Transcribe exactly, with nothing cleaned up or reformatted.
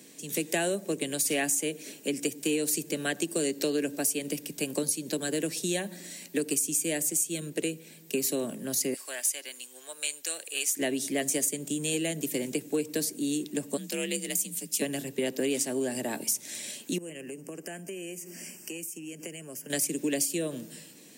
infectados porque no se hace el testeo sistemático de todos los pacientes que estén con sintomatología. Lo que sí se hace siempre, que eso no se dejó de hacer en ningún momento, es la vigilancia centinela en diferentes puestos y los controles de las infecciones respiratorias agudas graves. Y bueno, lo importante es que si bien tenemos una circulación